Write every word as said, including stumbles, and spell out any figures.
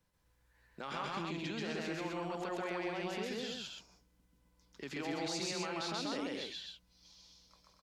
Now, how can you do that if you don't know what their way of life is? If you only see them on Sundays?